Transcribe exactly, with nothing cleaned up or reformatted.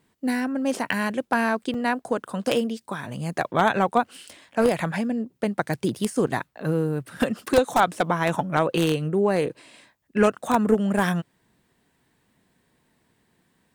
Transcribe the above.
น้ำมันไม่สะอาดหรือเปล่ากินน้ำขวดของตัวเองดีกว่าอะไรเงี้ยแต่ว่าเราก็เราอยากทำให้มันเป็นปกติที่สุดอะเออเพื่อเพื่อความสบายของเราเองด้วยลดความรุงรัง